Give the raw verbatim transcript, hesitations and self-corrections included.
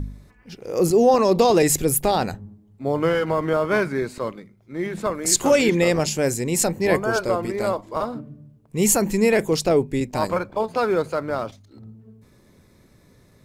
U ono dole ispred stana. Mo nemam ja veze s onim. Nisam, nisam. S kojim nemaš veze? Nisam ti ni rekao šta je u pitanju. Nisam ti ni rekao šta je u pitanju. A pretpostavio sam ja.